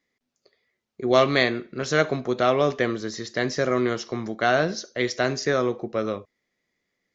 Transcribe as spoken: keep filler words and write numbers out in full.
Igualment, no serà computable el temps d'assistència a reunions convocades a instància de l'ocupador.